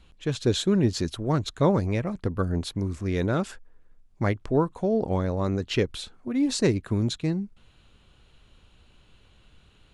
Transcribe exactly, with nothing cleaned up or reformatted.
Just as soon as it's once going, it ought to burn smoothly enough. Might pour coal oil on the chips. What do you say, Coonskin?"